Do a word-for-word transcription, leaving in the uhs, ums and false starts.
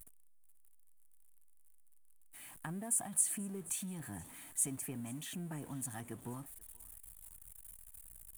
Anders als viele Tiere sind wir Menschen bei unserer Geburt